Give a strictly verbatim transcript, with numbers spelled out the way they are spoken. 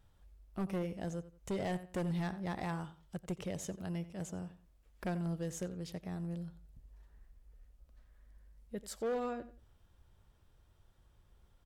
okay, altså det er den her, jeg er, og det kan jeg simpelthen ikke altså gøre noget ved selv, hvis jeg gerne vil? Jeg tror,